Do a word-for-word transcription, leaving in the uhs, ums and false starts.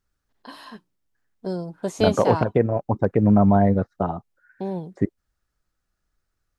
うん、不なんかお審者。酒の、お酒の名前がさ、うん。つい